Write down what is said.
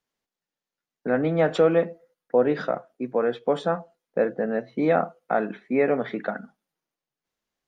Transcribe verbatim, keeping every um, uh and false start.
la Niña Chole, por hija y por esposa, pertenecía al fiero mexicano.